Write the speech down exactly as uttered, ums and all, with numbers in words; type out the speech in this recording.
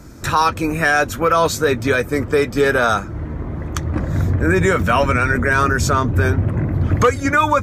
Talking Heads. What else did they do? I think they did a, did they do a Velvet Underground or something? But you know what?